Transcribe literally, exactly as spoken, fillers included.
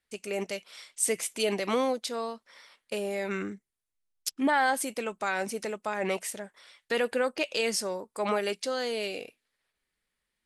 Si cliente se extiende mucho, em, nada, si te lo pagan, si te lo pagan extra. Pero creo que eso, como el hecho de